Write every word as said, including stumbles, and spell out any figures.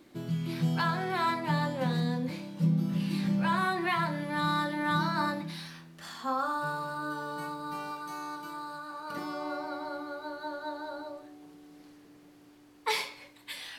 Run, run, run, run. Run, run, run, run. Paul.